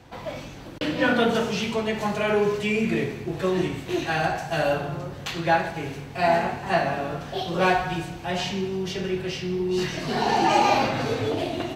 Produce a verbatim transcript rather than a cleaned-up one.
Já estamos a fugir quando encontrar o tigre. O cão disse, ah, ah. O gato disse, ah, ah. O rato disse, achu, chamarica, achu.